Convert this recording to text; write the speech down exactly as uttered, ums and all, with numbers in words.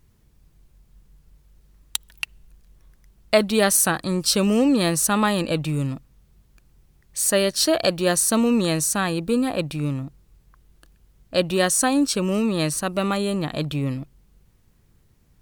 Aduasa nkyɛmu mmiɛnsa ma yɛn aduonu. Sɛ yɛkyɛ aduasa mu mmiɛnsa a yɛbɛnya aduonu. Aduasa nkyɛmu mmiɛnsa bɛma yɛanya aduonu.